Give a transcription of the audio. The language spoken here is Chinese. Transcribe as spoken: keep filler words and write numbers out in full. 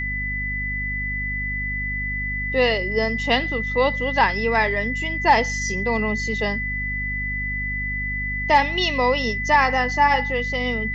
对，人全组除了组长以外，人均在行动中牺牲。但密谋以炸弹杀害罪嫌疑人